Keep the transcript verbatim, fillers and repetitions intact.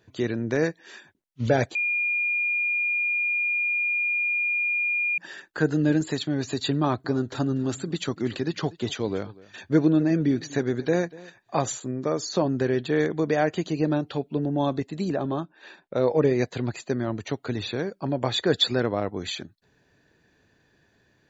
yerinde belki kadınların seçme ve seçilme hakkının tanınması birçok ülkede çok geç oluyor. Ve bunun en büyük sebebi de aslında son derece bu bir erkek egemen toplumu muhabbeti değil ama e, oraya yatırmak istemiyorum, bu çok klişe ama başka açıları var bu işin.